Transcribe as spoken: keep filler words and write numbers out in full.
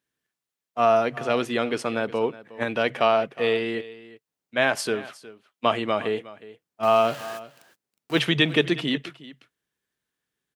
uh, because I was the youngest on that boat, and I caught a massive mahi mahi, uh, which we didn't get to keep.